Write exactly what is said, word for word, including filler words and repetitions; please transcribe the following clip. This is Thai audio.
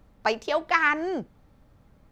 ไปเที่ยวกัน